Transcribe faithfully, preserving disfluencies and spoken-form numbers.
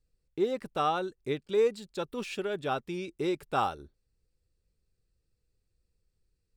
એક તાલ એટલે જ ચતુશ્ર જાતિ એક તાલ.